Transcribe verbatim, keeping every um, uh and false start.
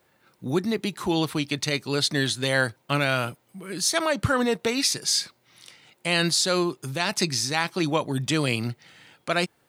Wouldn't it be cool if we could take listeners there on a semi-permanent basis? And so that's exactly what we're doing. But I